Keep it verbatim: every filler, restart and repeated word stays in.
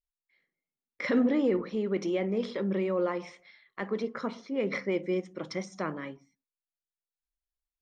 Cymru yw hi wedi ennill ymreolaeth ac wedi colli ei chrefydd Brotestannaidd.